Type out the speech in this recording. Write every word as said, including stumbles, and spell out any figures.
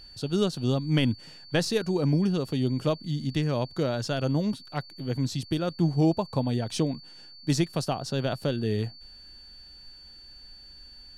så videre, så videre. Men hvad ser du af muligheder for Jürgen Klopp i, i det her opgør? Altså er der nogle, hvad kan man sige, spillere, du håber kommer i aktion? Hvis ikke fra start, så i hvert fald... Øh...